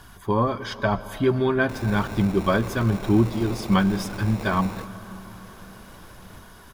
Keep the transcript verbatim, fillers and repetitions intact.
Vor starb vier Monate nach dem gewaltsamen Tod ihres Mannes an Darmkrebs.